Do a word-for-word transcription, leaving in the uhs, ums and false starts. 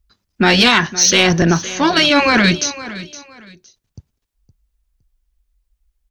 Maar ja, seach der noch folle jonger út.